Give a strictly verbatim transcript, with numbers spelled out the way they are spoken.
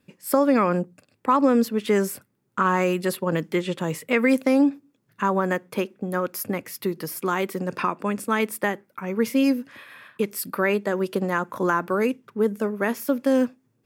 solving our own problems, which is I just want to digitize everything. I want to take notes next to the slides in the PowerPoint slides that I receive. It's great that we can now collaborate with the rest of the